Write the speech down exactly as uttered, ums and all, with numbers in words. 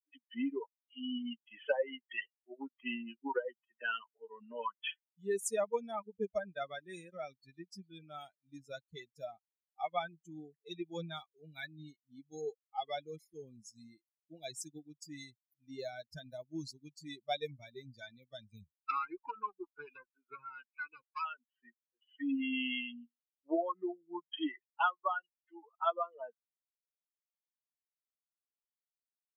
ibhiro i-decide ukuthi ku-right na or not. Yes, siyabona kuphephandaba le-Herald lithi lona lizakhetha abantu elibona ungani yibo abalohlonzi, kungayisiko ukuthi liyathandabuza ukuthi balembali enjani ebandleni. Ah, ikhona kuphela sizahlala phansi sibone ukuthi abantu abanga